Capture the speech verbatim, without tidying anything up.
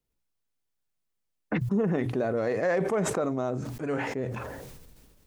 Claro, ahí, ahí puede estar más, pero es que